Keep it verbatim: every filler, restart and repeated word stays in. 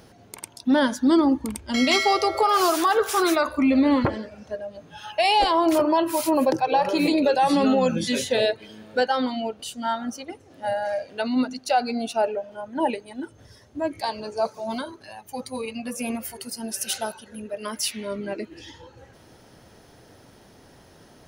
ماس من هونكم عندي فوتو كونه نورمال كونه لا كل من هون انت دمو ايه هون نورمال فوتو ነው በቃ ላኪልኝ በጣም ነው ሞርጅሽ በጣም ነው ሞርጅሽ ምናምን ሲለኝ ደሞ መጥቻ አገኝሻለሁ ምናምን አለኝና በቃ እንደዛ ከሆነ ፎቶ እንደዚህ አይነት ፎቶ ተነስተሽ ላኪልኝ በእናትሽ ምናምን አለኝ